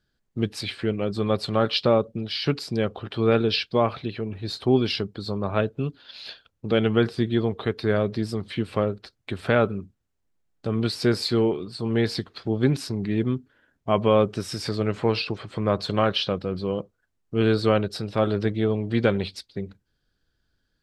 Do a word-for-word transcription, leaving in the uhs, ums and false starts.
mit sich führen. Also Nationalstaaten schützen ja kulturelle, sprachliche und historische Besonderheiten. Und eine Weltregierung könnte ja diese Vielfalt gefährden. Dann müsste es so, so mäßig Provinzen geben, aber das ist ja so eine Vorstufe von Nationalstaat, also würde so eine zentrale Regierung wieder nichts bringen.